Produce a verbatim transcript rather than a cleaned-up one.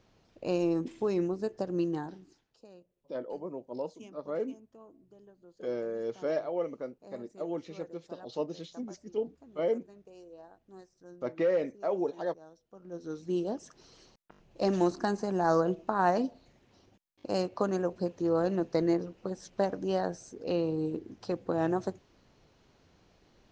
Eh, pudimos determinar que بتاع el الاوبن وخلاص وبتاع، فاهم. cien por ciento de los docentes آه، estaban فاول ما كان كانت ejerciendo اول su شاشه derecho a بتفتح la قصاد شاشه protesta الديسكتوب، pacífica. No فاهم. pierden de idea nuestros nombres فكان y اول حاجه. desgraciados por los dos días. Hemos cancelado el P A E eh, con el objetivo de no tener pues pérdidas eh, que puedan afectar